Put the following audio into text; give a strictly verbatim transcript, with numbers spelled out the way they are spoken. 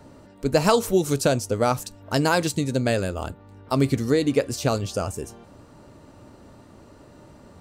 With the health wolf returned to the raft, I now just needed a melee line, and we could really get this challenge started.